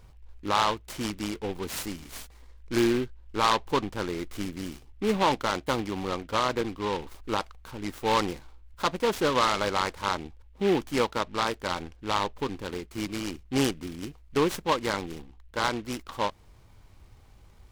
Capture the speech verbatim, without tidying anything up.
ลาว ที วี Overseas หรือลาวพ้นทะเล ที วี มีห้องการตั้งอยู่เมือง Garden Grove รัฐแคลิฟอร์เนียข้าพเจ้าเชื่อว่าหลายๆท่านฮู้เกี่ยวกับรายการลาวพ้นทะเล ที วี นี่ดีโดยเฉพาะอย่างยิ่งการวิเคราะห์